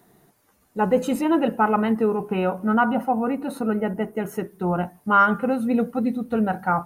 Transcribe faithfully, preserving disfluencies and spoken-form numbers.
La decisione del Parlamento europeo non abbia favorito solo gli addetti al settore, ma anche lo sviluppo di tutto il mercato.